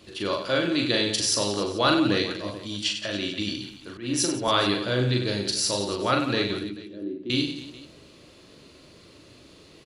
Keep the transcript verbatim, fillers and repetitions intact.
that you're only going to solder one leg of each L E D. The reason why you're only going to solder one leg of each L E D